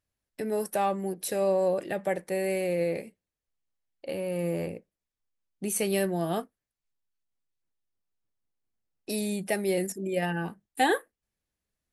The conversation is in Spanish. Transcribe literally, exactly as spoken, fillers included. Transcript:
Y me gustaba mucho la parte de eh, diseño de moda. Y también solía... ¿Ah?